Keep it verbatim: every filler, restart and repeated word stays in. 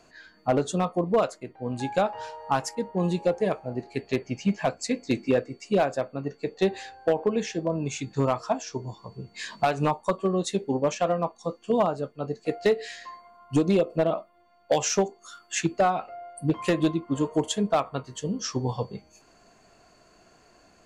আলোচনা করব আজকের পঞ্জিকা। আজকের পঞ্জিকাতে আপনাদের ক্ষেত্রে তিথি থাকছে তৃতীয়া তিথি। আজ আপনাদের ক্ষেত্রে পটলের সেবন নিষিদ্ধ রাখা শুভ হবে। আজ নক্ষত্র রয়েছে পূর্বাষাঢ়া নক্ষত্র। আজ আপনাদের ক্ষেত্রে যদি আপনারা অশোক সীতা বৃক্ষের যদি পুজো করছেন তা আপনাদের জন্য শুভ হবে।